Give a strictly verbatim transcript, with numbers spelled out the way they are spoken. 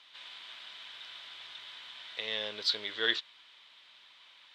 and it's going to be very